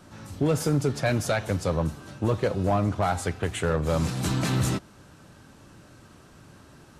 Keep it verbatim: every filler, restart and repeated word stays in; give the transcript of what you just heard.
Listen to ten seconds of them. Look at one classic picture of them.